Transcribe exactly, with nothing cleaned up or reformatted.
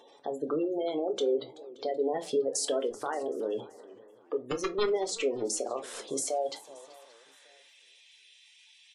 As the green man entered, Abernathy had started violently, but visibly mastering himself, he said,